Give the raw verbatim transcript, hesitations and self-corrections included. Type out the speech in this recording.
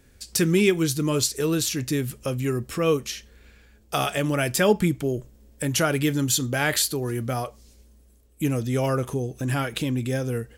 To me, it was the most illustrative of your approach. Uh, and when I tell people and try to give them some backstory about, you know, the article and how it came together,